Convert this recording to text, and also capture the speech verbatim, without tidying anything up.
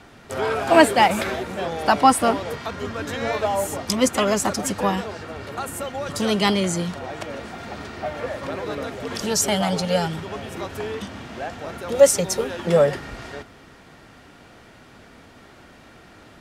Come stai? Sta a posto? Ho visto che sta tutti qua. Tu sei ghanese. Io sei nigeriano. Dove sei tu? Io.